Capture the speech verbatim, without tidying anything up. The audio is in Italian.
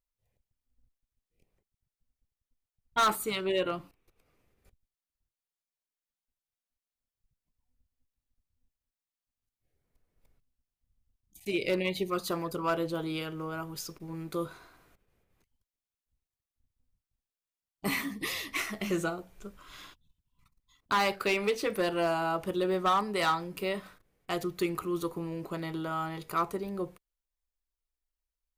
Ah, sì, è vero. Sì, e noi ci facciamo trovare già lì allora a questo punto. Esatto. Ah, ecco, e invece per, eh, per le bevande anche è tutto incluso comunque nel, nel catering. opp-